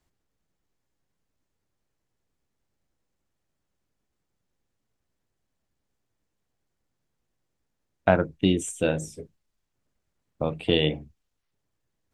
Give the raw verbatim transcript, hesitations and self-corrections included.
Artistas. Ok.